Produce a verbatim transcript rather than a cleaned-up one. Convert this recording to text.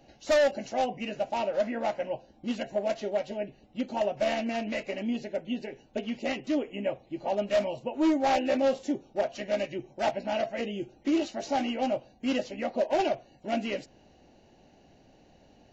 Soul Control Beat is the father of your rock and roll. Music for what you what you and you call a band man making a music of music, but you can't do it, you know. You call them demos, but we ride limos too. What you gonna do? Rap is not afraid of you. Beat is for Sonny Ono. Beat is for Yoko Ono. Run D M C.